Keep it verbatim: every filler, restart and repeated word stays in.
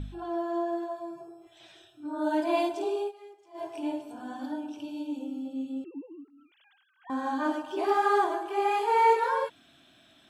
Vore Dita ke faki, agya ke